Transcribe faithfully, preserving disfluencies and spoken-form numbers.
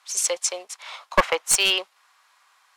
settings, confetti,